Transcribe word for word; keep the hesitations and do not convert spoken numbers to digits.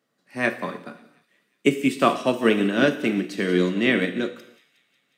hair fibre. If you start hovering an earthing material near it, look,